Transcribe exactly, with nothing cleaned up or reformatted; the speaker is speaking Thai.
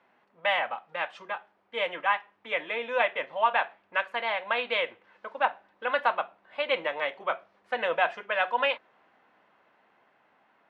แบบอะแบบชุดอะเปลี่ยนอยู่ได้เปลี่ยนเรื่อยๆเปลี่ยนเพราะว่าแบบนักแสดงไม่เด่นแล้วก็แบบแล้วมันจะแบบให้เด่นยังไงกูแบบเสนอแบบชุดไปแล้วก็ไม่